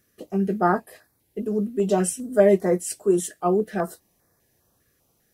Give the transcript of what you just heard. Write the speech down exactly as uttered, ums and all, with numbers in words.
on the back, it would be just very tight squeeze. I would have